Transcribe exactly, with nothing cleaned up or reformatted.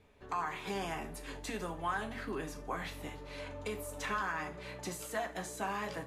our hands to the one who is worth it. It's time to set aside the